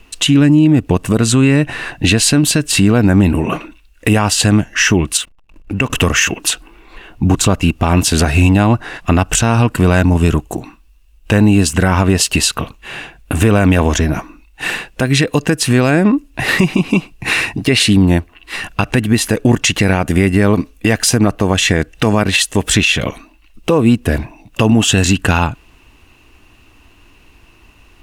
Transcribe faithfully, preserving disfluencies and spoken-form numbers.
Střílení mi potvrzuje, že jsem se cíle neminul. Já jsem Schulz. Doktor Schulz. Buclatý pán se zahýňal a napřáhl k Vilémovi ruku. Ten ji zdráhavě stiskl. Vilém Javořina. Takže otec Vilém? Těší mě. A teď byste určitě rád věděl, jak jsem na to vaše tovarištvo přišel. To víte, tomu se říká